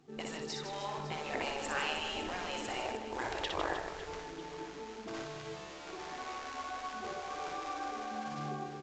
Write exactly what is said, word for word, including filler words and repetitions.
is a tool in your anxiety releasing repertoire.